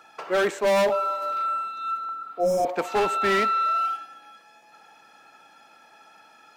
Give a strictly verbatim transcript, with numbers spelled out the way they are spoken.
Very slow. Or up to full speed.